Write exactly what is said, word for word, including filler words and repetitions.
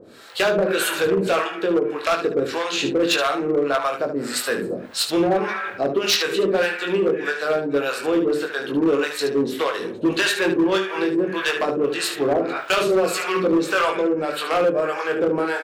Chiar dacă suferința luptelor purtate pe front și trecerea anilor le-a marcat existența. Spuneam atunci că fiecare întâlnire cu veteranii de război este pentru mine o lecție de istorie. Sunteți pentru noi un exemplu de patriotism curat. Vreau să vă asigur că Ministerul Apărării Naționale va rămâne permanent